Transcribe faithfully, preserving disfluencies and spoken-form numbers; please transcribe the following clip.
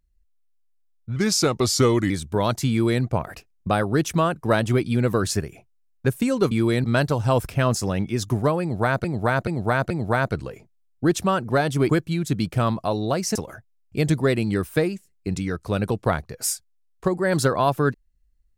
This episode is brought to you in part by Richmont Graduate University. The field of U N mental health counseling is growing rapping, rapping, rapping rapidly. Richmont Graduate equip you to become a licensor, integrating your faith into your clinical practice. Programs are offered